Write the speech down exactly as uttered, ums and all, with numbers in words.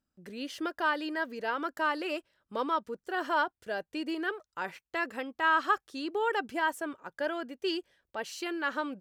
ग्रीष्मकालीनविरामकाले मम पुत्रः प्रतिदिनं अष्ट घण्टाः कीबोर्ड् अभ्यासम् अकरोदिति पश्यन् अहं